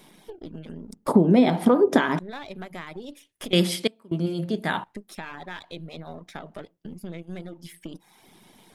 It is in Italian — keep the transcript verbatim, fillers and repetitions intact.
ehm, come affrontarla e magari crescere con un'identità più chiara e meno, trauma- meno difficile.